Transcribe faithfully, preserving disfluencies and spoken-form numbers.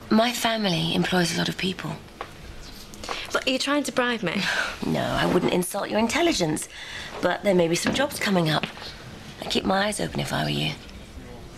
My family employs a lot of people. But are you trying to bribe me? No, I wouldn't insult your intelligence. But there may be some jobs coming up. I'd keep my eyes open if I were you.